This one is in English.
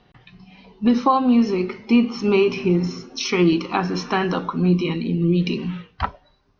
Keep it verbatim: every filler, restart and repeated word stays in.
Before music, Dietz made his trade as a stand-up comedian in Reading.